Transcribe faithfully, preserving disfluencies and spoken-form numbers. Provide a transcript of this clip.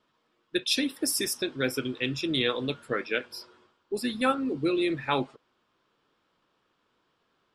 The chief assistant resident engineer on the project was a young William Halcroft.